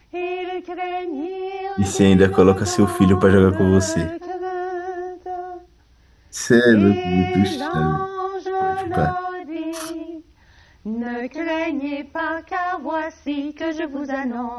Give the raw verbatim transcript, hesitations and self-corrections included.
E você ainda coloca seu filho pra jogar com você. Você é louco, muito chave. Pode pá. Ne craignez pas, car voici que je vous annonce